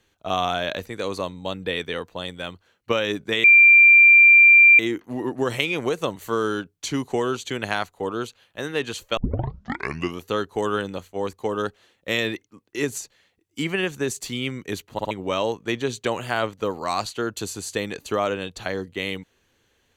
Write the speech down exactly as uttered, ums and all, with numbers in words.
Uh, I think that was on Monday they were playing them, but they, they were hanging with them for two quarters, two and a half quarters, and then they just fell into the third quarter and the fourth quarter. And it's even if this team is playing well, they just don't have the roster to sustain it throughout an entire game.